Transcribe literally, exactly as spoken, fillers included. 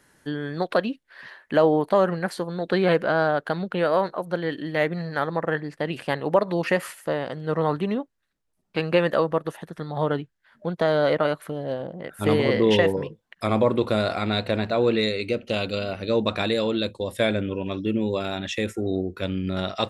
النقطة دي. لو طور من نفسه في النقطة دي هيبقى كان ممكن يبقى من أفضل اللاعبين على مر التاريخ يعني. وبرضه شايف آه، إن رونالدينيو كان جامد قوي برضه في حتة المهارة دي. وأنت إيه رأيك في انا في شايف برضو مين؟ انا برضو ك... انا كانت اول اجابتي هج- هجاوبك عليها، اقول لك هو فعلا رونالدينو انا شايفه كان